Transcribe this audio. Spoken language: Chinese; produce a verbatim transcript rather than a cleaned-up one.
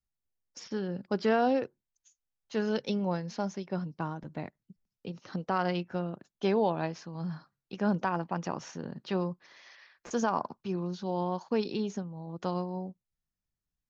是，我觉得就是英文算是一个很大的 back，一很大的一个给我来说呢，一个很大的绊脚石。就至少比如说会议什么，我都